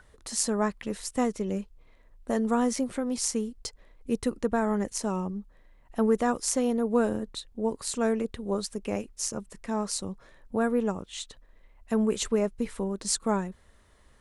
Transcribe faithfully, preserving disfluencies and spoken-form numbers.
to Sir Ratcliffe steadily. Then, rising from his seat, he took the baronet's arm, and without saying a word walked slowly towards the gates of the castle where he lodged, and which we have before described.